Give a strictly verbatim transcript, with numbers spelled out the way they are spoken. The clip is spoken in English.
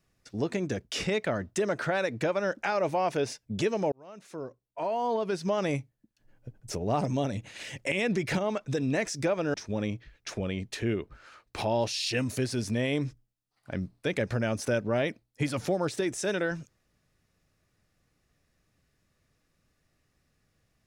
looking to kick our Democratic governor out of office, give him a run for all of his money. It's a lot of money, and become the next governor twenty twenty-two. Paul Schimpf is his name. I think I pronounced that right. He's a former state senator.